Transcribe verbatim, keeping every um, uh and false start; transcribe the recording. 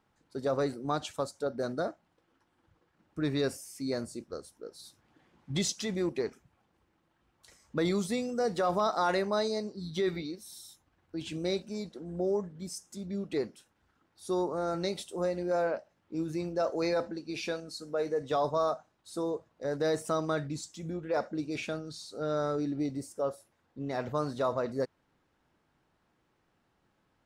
So Java is much faster than the previous C and C plus plus. Distributed. By using the Java R M I and E J Vs, which make it more distributed. So uh, next, when we are using the web applications by the Java, so uh, there is some uh, distributed applications uh, will be discussed in advanced Java. It is